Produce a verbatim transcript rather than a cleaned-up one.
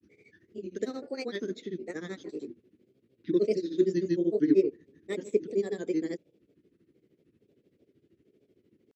Então, com essa atividade que você desenvolveu na disciplina da